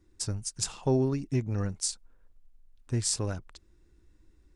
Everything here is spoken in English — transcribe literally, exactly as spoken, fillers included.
is wholly ignorance. They slept.